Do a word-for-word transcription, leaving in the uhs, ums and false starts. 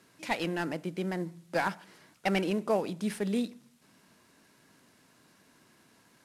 herinde om, at det er det, man gør, at man indgår i de forlig.